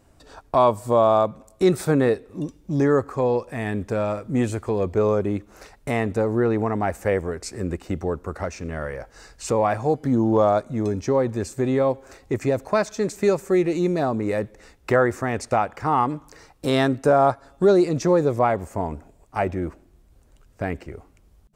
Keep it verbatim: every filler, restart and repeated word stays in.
of uh, infinite lyrical and uh, musical ability, and uh, really one of my favorites in the keyboard percussion area. So I hope you, uh, you enjoyed this video. If you have questions, feel free to email me at gary frantz dot com, and uh, really enjoy the vibraphone. I do. Thank you.